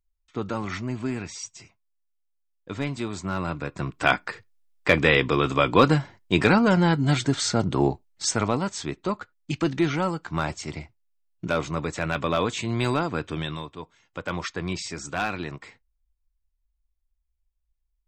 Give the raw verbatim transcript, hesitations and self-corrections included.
что должны вырасти. Венди узнала об этом так. Когда ей было два года, играла она однажды в саду, сорвала цветок и подбежала к матери. Должно быть, она была очень мила в эту минуту, потому что миссис Дарлинг